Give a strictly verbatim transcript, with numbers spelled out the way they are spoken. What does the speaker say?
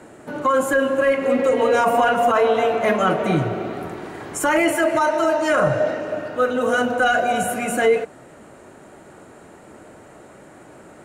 Concentrate untuk menghafal filing M R T. Saya sepatutnya perlu hantar isteri saya